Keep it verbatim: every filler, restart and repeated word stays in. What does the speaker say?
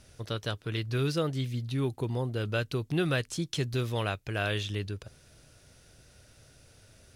ont interpellé deux individus aux commandes d'un bateau pneumatique devant la plage. Les deux